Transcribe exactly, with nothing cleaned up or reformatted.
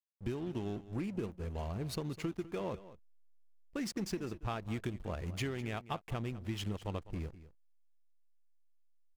build or rebuild their lives on the truth of God. Please consider the part you can play during our upcoming Vision-a-thon appeal.